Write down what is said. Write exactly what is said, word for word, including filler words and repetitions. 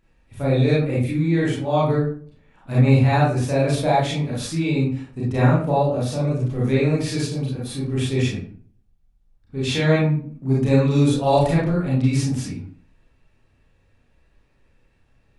If I live a few years longer, I may have the satisfaction of seeing the downfall of some of the prevailing systems of superstition. But Sharon would then lose all temper and decency.